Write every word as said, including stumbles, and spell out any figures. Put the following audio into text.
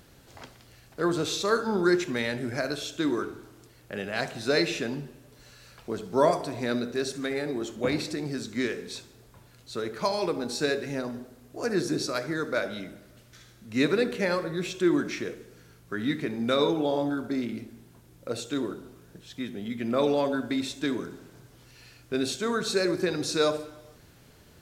There was a certain rich man who had a steward, and an accusation was brought to him that this man was wasting his goods. So he called him and said to him, "What is this I hear about you? Give an account of your stewardship, for you can no longer be a steward." Excuse me, you can no longer be steward. Then the steward said within himself,